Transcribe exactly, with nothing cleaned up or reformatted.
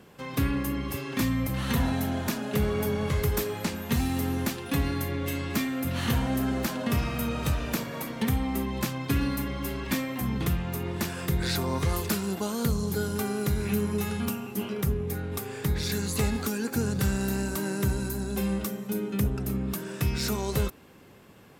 Жоғалтып алды жүзден күлкіні жолы